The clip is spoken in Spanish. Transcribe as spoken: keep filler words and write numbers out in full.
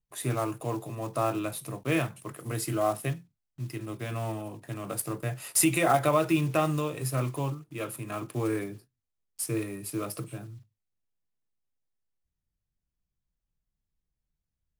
si el alcohol como tal la estropea, porque hombre, si lo hace, entiendo que no, que no la estropea. Sí que acaba tintando ese alcohol y al final pues se, se va estropeando.